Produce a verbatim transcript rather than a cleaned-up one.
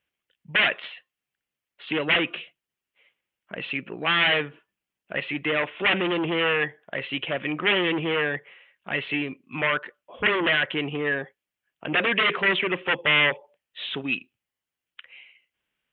But see a like. I see the live. I see Dale Fleming in here. I see Kevin Gray in here. I see Mark Hornack in here. Another day closer to football. Sweet.